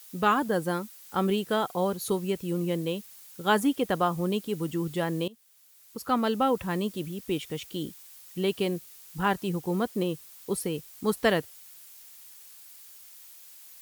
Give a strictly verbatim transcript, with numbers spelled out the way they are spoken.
बाद अज़ां अमरीका और Soviet union ने गाज़ी के तबाह होने की वजूह जानने, उसका मलबा उठाने की भी पेशकश की, लेकिन भारतीय हुकूमत ने उसे मुस्तरद